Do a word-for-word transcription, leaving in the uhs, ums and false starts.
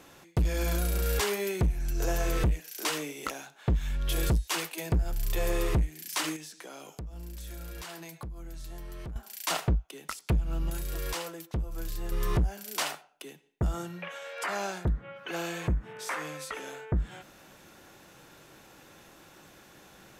Carefree lately, yeah, just kicking up daisies. Got one too many quarters in my pockets, count them like the four-leaf clovers in my locket. Untied laces, yeah.